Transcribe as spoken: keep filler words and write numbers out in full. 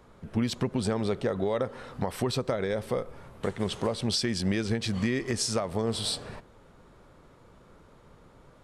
Por isso propusemos aqui agora uma força-tarefa para que nos próximos seis meses a gente dê esses avanços